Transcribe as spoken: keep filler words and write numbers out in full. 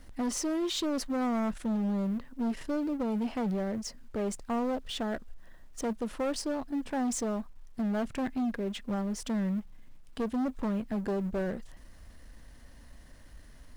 As soon as she was well off from the wind, we filled away the head-yards, braced all up sharp, set the foresail and trysail, and left our anchorage well astern, giving the point a good berth.